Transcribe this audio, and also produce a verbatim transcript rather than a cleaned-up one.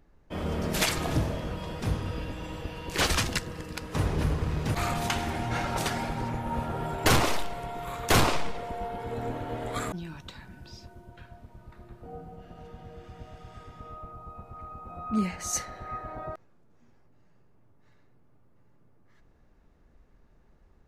Your terms. Yes.